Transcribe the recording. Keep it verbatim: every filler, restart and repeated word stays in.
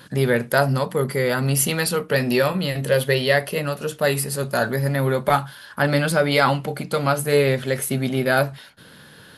libertad, ¿no? Porque a mí sí me sorprendió mientras veía que en otros países o tal vez en Europa al menos había un poquito más de flexibilidad